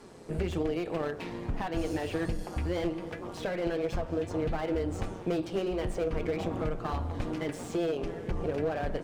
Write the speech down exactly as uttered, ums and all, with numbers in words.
visually or having it measured, then start in on your supplements and your vitamins, maintaining that same hydration protocol, and seeing, you know, what are the